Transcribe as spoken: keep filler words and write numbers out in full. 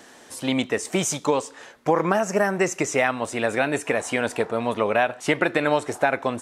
límites físicos, por más grandes que seamos y las grandes creaciones que podemos lograr, siempre tenemos que estar conscientes